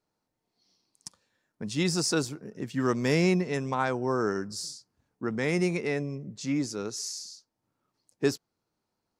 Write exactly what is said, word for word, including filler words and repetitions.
When Jesus says, if you remain in my words, remaining in Jesus, his